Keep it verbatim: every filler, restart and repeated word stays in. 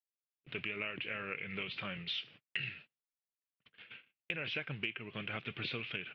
there'd be a large error in those times. In our second beaker, we're going to have the persulfate.